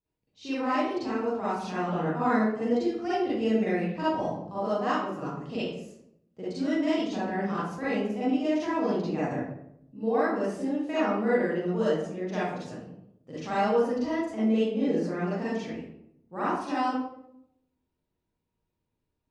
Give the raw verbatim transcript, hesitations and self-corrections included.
She arrived in town with Rothschild on her arm, and the two claimed to be a married couple, although that was not the case. The two had met each other in Hot Springs and began traveling together. Moore was soon found murdered in the woods near Jefferson. The trial was intense and made news around the country. Rothschild